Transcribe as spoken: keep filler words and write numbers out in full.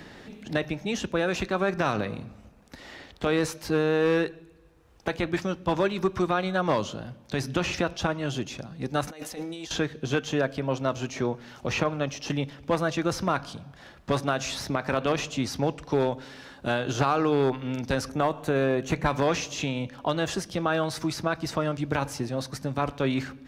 Najpiękniejszy pojawia się kawałek dalej. To jest tak, jakbyśmy powoli wypływali na morze. To jest doświadczanie życia. Jedna z najcenniejszych rzeczy, jakie można w życiu osiągnąć, czyli poznać jego smaki. Poznać smak radości, smutku, żalu, tęsknoty, ciekawości. One wszystkie mają swój smak i swoją wibrację. W związku z tym warto ich